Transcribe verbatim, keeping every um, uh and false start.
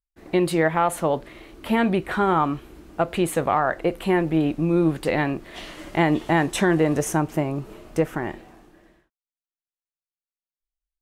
into your household can become a piece of art. It can be moved and, and, and turned into something different.